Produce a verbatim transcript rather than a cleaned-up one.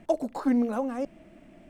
ก็กูคืนมึงแล้วไง